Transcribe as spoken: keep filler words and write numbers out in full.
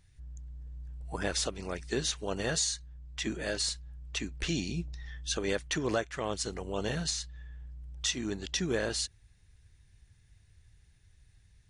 we'll have something like this, one s, two s, two p. So we have two electrons in the one s, two in the two s,